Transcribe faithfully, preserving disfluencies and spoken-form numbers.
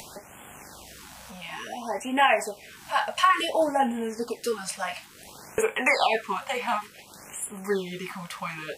Yeah, have you noticed? Apparently all Londoners look at dollars like, at the airport they have really cool toilets.